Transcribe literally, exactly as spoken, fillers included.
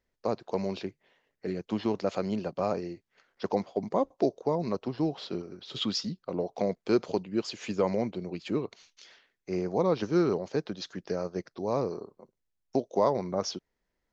pas de quoi manger. Il y a toujours de la famine là-bas et je comprends pas pourquoi on a toujours ce, ce souci alors qu'on peut produire suffisamment de nourriture. Et voilà, je veux en fait discuter avec toi euh, pourquoi on a ce